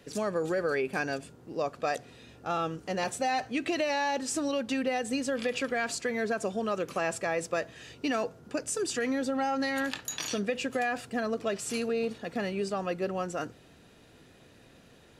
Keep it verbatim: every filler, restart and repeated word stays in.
It's more of a rivery kind of look, but um, and that's that. You could add some little doodads. These are Vitrograph stringers. That's a whole nother class, guys. But you know, put some stringers around there. Some Vitrograph kind of look like seaweed. I kind of used all my good ones on.